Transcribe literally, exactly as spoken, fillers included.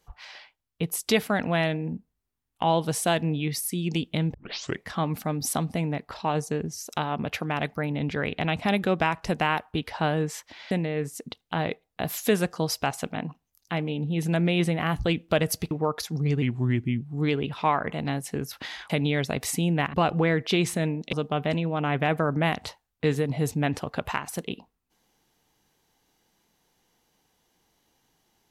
It's different when all of a sudden you see the impacts that come from something that causes um, a traumatic brain injury. And I kind of go back to that because it is a, a physical specimen. I mean, he's an amazing athlete, but it's because he works really, really, really hard. And as his ten years, I've seen that. But where Jason is above anyone I've ever met is in his mental capacity.